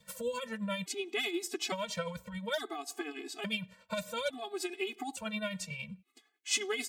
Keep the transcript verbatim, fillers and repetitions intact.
four hundred nineteen days to charge her with three whereabouts failures. I mean, her third one was in April twenty nineteen. She raced